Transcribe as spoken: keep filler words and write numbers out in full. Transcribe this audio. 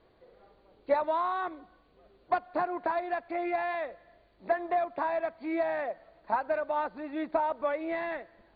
कि अवाम पत्थर उठाई रखी है, डंडे उठाए रखी है। हैदर अब्बास रिजवी साहब वही हैं